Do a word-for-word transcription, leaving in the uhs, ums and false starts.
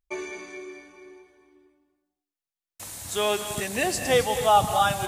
So in this tabletop line,